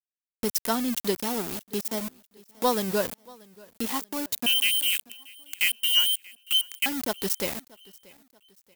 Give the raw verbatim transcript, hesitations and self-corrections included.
He's gone into the gallery, he said. Well and good. He halfway turned up the stair.